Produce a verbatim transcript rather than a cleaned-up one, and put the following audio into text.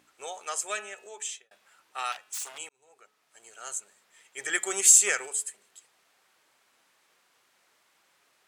Но название общее, а семей много, они разные. И далеко не все родственники.